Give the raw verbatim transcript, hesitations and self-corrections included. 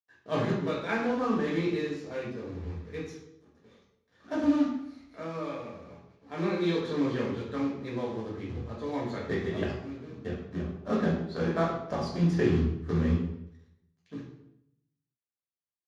Okay, but I don't know. Maybe it's I don't know. It's I don't know. Uh, I'm not New York so much young. Just don't involve other people. That's all I'm saying. Yeah, yeah, yeah. Okay, so that that's been two from me.